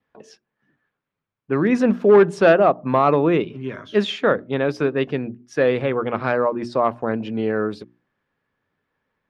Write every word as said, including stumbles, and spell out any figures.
The reason Ford set up Model E yes. is sure, you know, so that they can say, hey, we're going to hire all these software engineers.